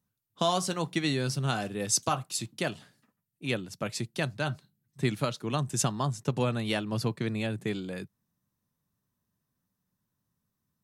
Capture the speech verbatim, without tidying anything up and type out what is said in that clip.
Ja, sen åker vi ju en sån här sparkcykel. Elsparkcykeln, den. Till förskolan tillsammans. Ta på en hjälm och så åker vi ner till...